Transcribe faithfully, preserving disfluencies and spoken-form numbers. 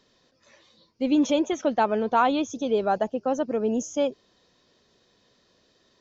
De Vincenzi ascoltava il notaio e si chiedeva da che cosa provenisse